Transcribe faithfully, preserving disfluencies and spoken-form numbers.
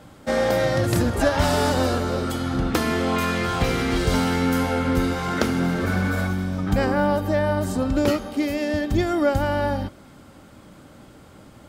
Now there's a look in your eye.